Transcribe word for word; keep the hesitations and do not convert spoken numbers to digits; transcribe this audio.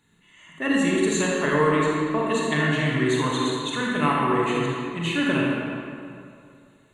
That is used to set priorities, focus energy and resources, strengthen operations, ensure that